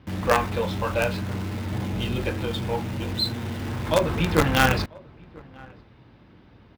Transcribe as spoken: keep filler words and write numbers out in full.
ground kills for that. You look at those smoke kills. Oh, the B thirty-nine is